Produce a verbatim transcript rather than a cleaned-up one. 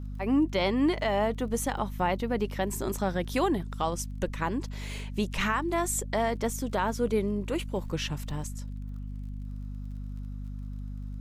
Denn äh, du bist ja auch weit über die Grenzen unserer Region raus bekannt. Wie kam das, äh, dass du da so den Durchbruch geschafft hast?